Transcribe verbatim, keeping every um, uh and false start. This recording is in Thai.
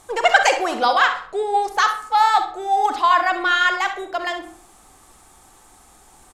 มึงจะไม่เข้าใจกูอีกเหรอว่ากูซัฟเฟอร์กูทรมานและกูกำลัง